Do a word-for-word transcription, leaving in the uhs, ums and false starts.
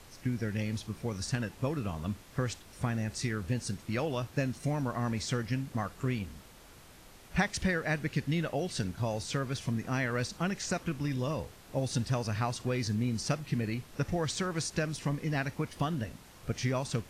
Threw their names before the Senate voted on them. First financier Vincent Viola, then former Army surgeon Mark Green. Taxpayer advocate Nina Olson calls service from the I R S unacceptably low. Olson tells a House Ways and Means subcommittee the poor service stems from inadequate funding, but she also